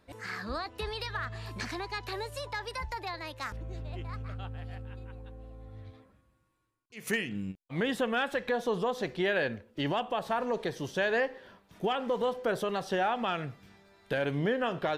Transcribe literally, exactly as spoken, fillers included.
終わってみればなかなか楽しい旅だったではないか。Y fin. A mí se me hace que esos dos se quieren y va a pasar lo que sucede cuando dos personas se aman. Terminan calientes.